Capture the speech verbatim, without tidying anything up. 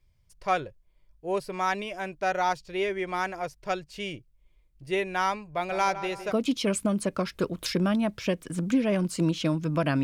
स्थल ओस्मानी अन्तर्राष्ट्रीय विमानस्थल छी, जे नाम बांग्लादेशक. Godzić rosnące koszty utrzymania przed zbliżającymi się wyborami.